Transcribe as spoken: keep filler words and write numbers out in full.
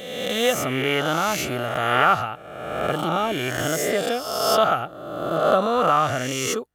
संवेदनाशीलतायाः प्रतिभालेखनस्य च सः उत्तमोदाहरणेषु